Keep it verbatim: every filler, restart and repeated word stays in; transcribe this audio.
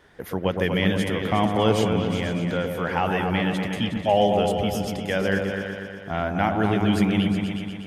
for what they managed to accomplish and, and uh, for how they've managed to keep all those pieces together, uh, not really losing any